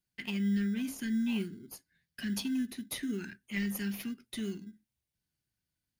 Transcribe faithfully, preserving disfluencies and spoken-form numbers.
in recent news, continue to tour as a folk duo.